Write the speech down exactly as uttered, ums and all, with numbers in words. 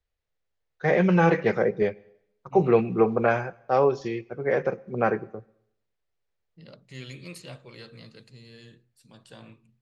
Kayaknya menarik ya Kak itu ya. Aku belum Hmm. belum pernah tahu sih, tapi kayaknya ter- menarik itu. Ya, di LinkedIn sih aku lihatnya jadi semacam